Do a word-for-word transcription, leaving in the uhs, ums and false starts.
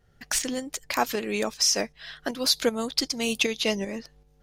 Excellent cavalry officer and was promoted major general.